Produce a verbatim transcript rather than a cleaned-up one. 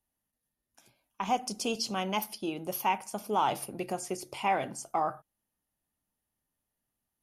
I had to teach my nephew the facts of life because his parents are